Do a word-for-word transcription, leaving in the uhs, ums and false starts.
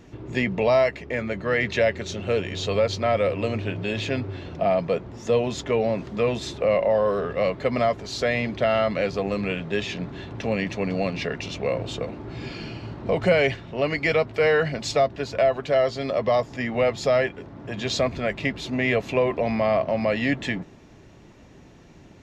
the black and the gray jackets and hoodies. So that's not a limited edition, uh, but those go on. Those uh, are uh, coming out the same time as a limited edition twenty twenty-one shirts as well. So, okay, let me get up there and stop this advertising about the website. It's just something that keeps me afloat on my on my YouTube.